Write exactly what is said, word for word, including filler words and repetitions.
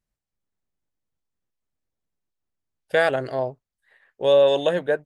فعلا اه. والله بجد